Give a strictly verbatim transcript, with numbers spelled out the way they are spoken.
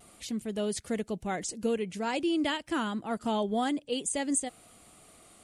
For those critical parts, go to Dryden dot com or call one eight seven seven